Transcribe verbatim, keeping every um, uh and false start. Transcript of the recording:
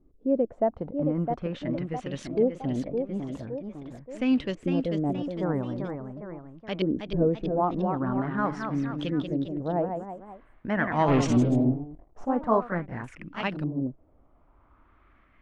He had accepted an invitation to visit a school friend, saying to his mother materially, I didn't suppose you want me around the house when you're getting things right. Men are always mean. So I told Fred to ask him I'd go.